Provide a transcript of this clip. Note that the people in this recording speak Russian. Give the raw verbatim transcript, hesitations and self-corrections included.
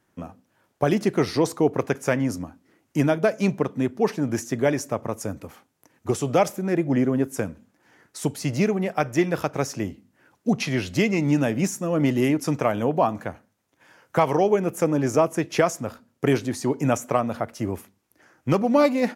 Политика жесткого протекционизма. Иногда импортные пошлины достигали ста процентов. Государственное регулирование цен. Субсидирование отдельных отраслей. Учреждение ненавистного Милею Центрального банка. Ковровая национализация частных, прежде всего иностранных активов. На бумаге